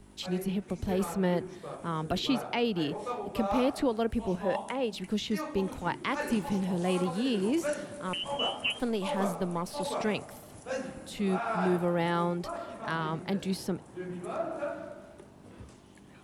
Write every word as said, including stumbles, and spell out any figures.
She needs a hip replacement, um, but she's eighty. Compared to a lot of people her age, because she's been quite active in her later years, um, definitely has the muscle strength to move around um, and do some